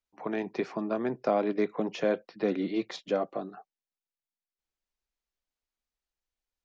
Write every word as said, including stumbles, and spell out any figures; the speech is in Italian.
Componenti fondamentali dei concerti degli X-Japan.